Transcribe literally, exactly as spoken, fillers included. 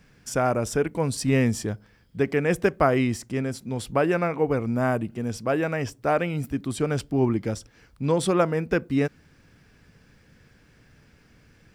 hacer conciencia de que en este país quienes nos vayan a gobernar y quienes vayan a estar en instituciones públicas no solamente piensan